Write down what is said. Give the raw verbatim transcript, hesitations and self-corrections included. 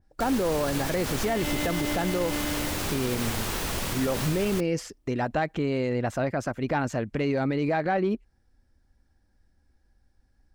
Buscando en las redes sociales, si están buscando eh, los memes del ataque de las abejas africanas al predio de América Cali,